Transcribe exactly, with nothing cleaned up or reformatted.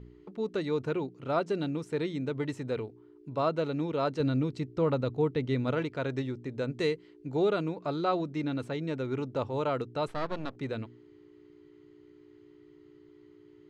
ರಜಪೂತ ಯೋಧರು ರಾಜನನ್ನು ಸೆರೆಯಿಂದ ಬಿಡಿಸಿದರು. ಬಾದಲನು ರಾಜನನ್ನು ಚಿತ್ತೋಡದ ಕೋಟೆಗೆ ಮರಳಿ ಕರೆದೊಯ್ಯುತ್ತಿದ್ದಂತೆ ಗೋರನು ಅಲ್ಲಾವುದ್ದೀನನ ಸೈನ್ಯದ ವಿರುದ್ಧ ಹೋರಾಡುತ್ತಾ ಸಾವನ್ನಪ್ಪಿದನು.